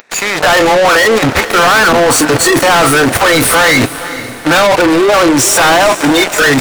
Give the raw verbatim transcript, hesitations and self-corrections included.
Tuesday morning and pick your own horse in the two thousand twenty-three Melbourne Yearling Sale for Nutrien